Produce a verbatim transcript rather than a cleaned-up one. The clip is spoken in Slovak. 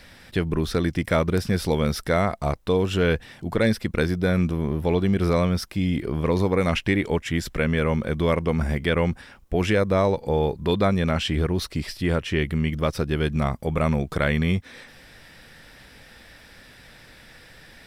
v Bruseli týka adresne Slovenska a to, že ukrajinský prezident Volodymyr Zelenský v rozhovore na štyri oči s premiérom Eduardom Hegerom požiadal o dodanie našich ruských stíhačiek mig dvadsaťdeväť na obranu Ukrajiny.